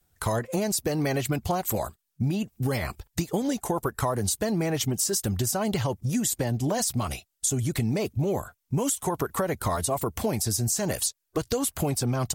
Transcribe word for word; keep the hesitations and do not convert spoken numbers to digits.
card and spend management platform. Meet Ramp, the only corporate card and spend management system designed to help you spend less money so you can make more. Most corporate credit cards offer points as incentives, but those points amount